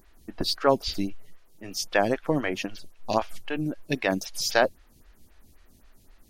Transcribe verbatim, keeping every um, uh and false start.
with the Streltsy in static formations, often against set